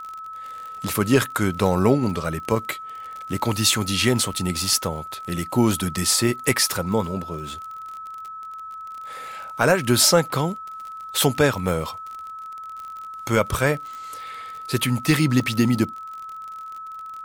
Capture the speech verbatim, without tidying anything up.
Il faut dire que dans Londres, à l'époque, les conditions d'hygiène sont inexistantes et les causes de décès extrêmement nombreuses. À l'âge de cinq ans, son père meurt. Peu après, c'est une terrible épidémie de